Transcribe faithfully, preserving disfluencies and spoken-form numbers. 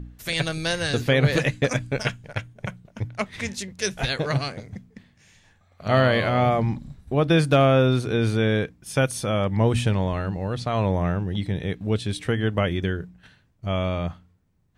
Phantom Menace. The Phantom. How could you get that wrong? All right. Um, what this does is it sets a motion alarm or a sound alarm. You can, it, which is triggered by either uh,